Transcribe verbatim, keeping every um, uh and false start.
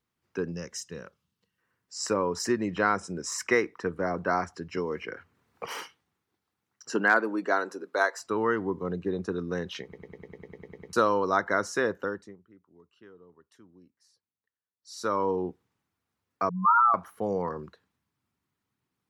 the next step. So Sidney Johnson escaped to Valdosta, Georgia. So now that we got into the backstory, we're going to get into the lynching. So like I said, thirteen people were killed over two weeks. So a mob formed